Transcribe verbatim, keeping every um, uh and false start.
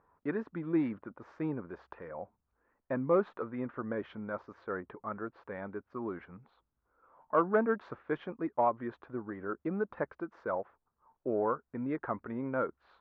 It is believed that the scene of this tale, and most of the information necessary to understand its allusions, are rendered sufficiently obvious to the reader in the text itself or in the accompanying notes.